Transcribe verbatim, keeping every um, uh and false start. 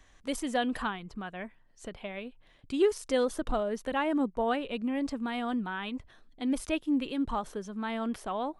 "This is unkind, mother," said Harry. "Do you still suppose that I am a boy ignorant of my own mind, and mistaking the impulses of my own soul?